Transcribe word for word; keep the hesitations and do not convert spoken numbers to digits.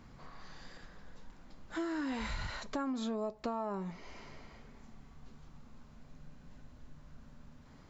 Ай, там живота.